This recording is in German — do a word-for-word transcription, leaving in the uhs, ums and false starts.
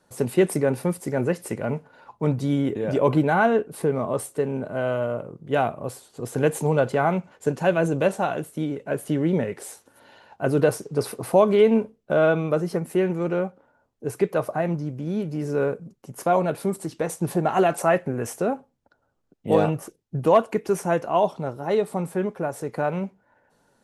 aus den vierzigern, fünfzigern, sechzigern. Und die, ja. die Originalfilme aus den, äh, ja, aus, aus den letzten hundert Jahren sind teilweise besser als die, als die Remakes. Also das, das Vorgehen, ähm, was ich empfehlen würde, es gibt auf I M D B diese, die zweihundertfünfzig besten Filme aller Zeiten Liste. Ja. Und dort gibt es halt auch eine Reihe von Filmklassikern,